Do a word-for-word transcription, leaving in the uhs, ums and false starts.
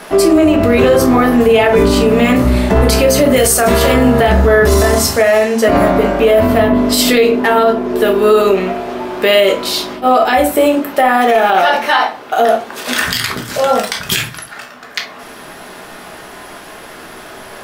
Too many burritos more than the average human, which gives her the assumption that we're best friends and have been B F Fs straight out the womb, bitch. Oh, I think that, uh... Cut, cut. Uh... Oh.